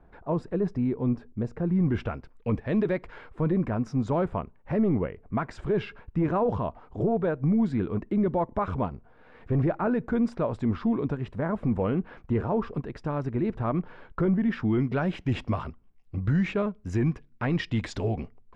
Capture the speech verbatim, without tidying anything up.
aus L S D und Mescalin bestand. Und Hände weg von den ganzen Säufern. Hemingway, Max Frisch, die Raucher, Robert Musil und Ingeborg Bachmann. Wenn wir alle Künstler aus dem Schulunterricht werfen wollen, die Rausch und Ekstase gelebt haben, können wir die Schulen gleich dicht machen. Bücher sind Einstiegsdrogen.